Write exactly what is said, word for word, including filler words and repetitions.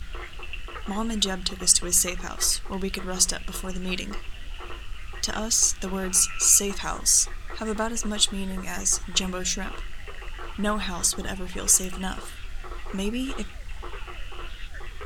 Mom and Jeb took us to a safe house, where we could rest up before the meeting. To us, the words safe house have about as much meaning as jumbo shrimp. No house would ever feel safe enough. Maybe if